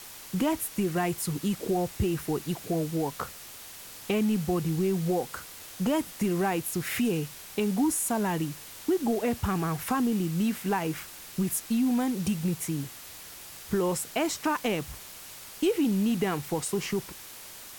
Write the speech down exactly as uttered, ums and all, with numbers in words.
get the right to equal pay for equal work. Anybody wey work get the right to fair and good salary wey go help am and family live life with human dignity plus extra help if e need am for social